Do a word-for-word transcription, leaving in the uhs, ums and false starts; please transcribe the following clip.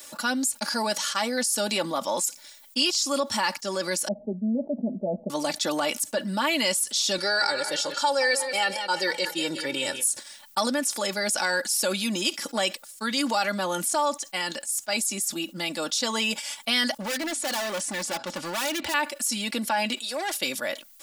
outcomes occur with higher sodium levels. Each little pack delivers a significant dose of electrolytes, but minus sugar, artificial colors, and other iffy ingredients. Element's flavors are so unique, like fruity watermelon salt and spicy sweet mango chili, and we're going to set our listeners up with a variety pack so you can find your favorite.